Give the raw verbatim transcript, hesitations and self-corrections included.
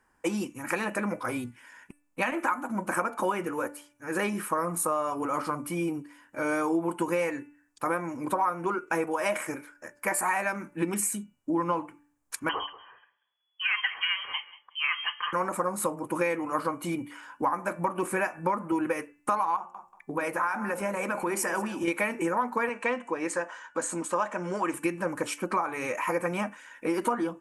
واقعيين، يعني خلينا نتكلم واقعيين. يعني انت عندك منتخبات قويه دلوقتي زي فرنسا والارجنتين آه، وبرتغال. تمام، وطبعا دول هيبقوا اخر كاس عالم لميسي ورونالدو. ما احنا قلنا فرنسا والبرتغال والارجنتين. وعندك برضو الفرق برضو اللي بقت طالعه وبقت عامله فيها لعيبه كويسه قوي. هي كانت هي طبعا كوي- كانت كويسه، بس مستواها كان مقرف جدا، ما كانتش بتطلع لحاجه تانية. ايطاليا